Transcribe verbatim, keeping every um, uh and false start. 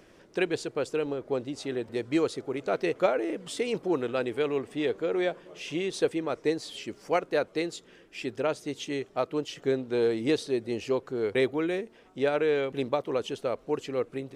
Trebuie să păstrăm condițiile de biosecuritate care se impun la nivelul fiecăruia și să fim atenți și foarte atenți și drastici atunci când iese din joc regulile, iar plimbatul acesta a porcilor prin